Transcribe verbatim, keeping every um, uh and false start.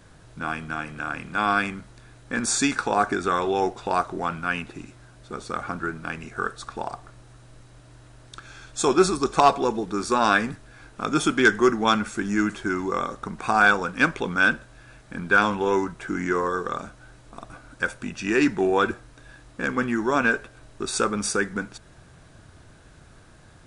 nine nine nine nine. And C clock is our low clock, one ninety. So that's our one hundred ninety hertz clock. So this is the top level design. Uh, this would be a good one for you to uh, compile and implement and download to your uh, uh, F P G A board. And when you run it, the seven segment